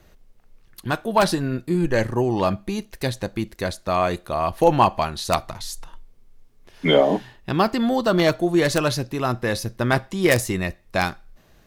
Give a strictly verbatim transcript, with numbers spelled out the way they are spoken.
mä kuvasin yhden rullan pitkästä pitkästä aikaa Fomapan satasta. Joo. Ja mä otin muutamia kuvia sellaisessa tilanteessa, että mä tiesin, että